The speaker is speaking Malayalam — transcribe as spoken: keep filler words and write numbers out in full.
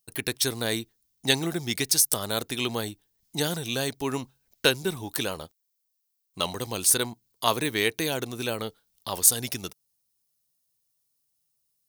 ആർക്കിടെക്ചറിനായി ഞങ്ങളുടെ മികച്ച സ്ഥാനാർത്ഥികളുമായി ഞാൻ എല്ലായ്പ്പോഴും ടെൻഡർ ഹൂക്കിലാണ്. നമ്മുടെ മത്സരം അവരെ വേട്ടയാടുന്നതിലാണ് അവസാനിക്കുന്നത്.